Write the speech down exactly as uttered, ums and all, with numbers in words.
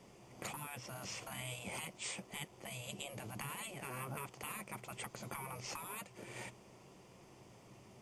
closes the hatch at the end of the day, um, after dark, after the trucks have gone inside.